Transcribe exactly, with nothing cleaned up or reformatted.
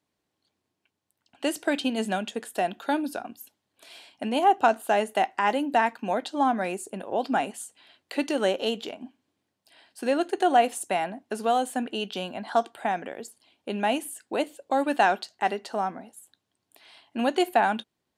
This protein is known to extend chromosomes, and they hypothesized that adding back more telomerase in old mice could delay aging. So they looked at the lifespan as well as some aging and health parameters in mice with or without added telomerase. And what they found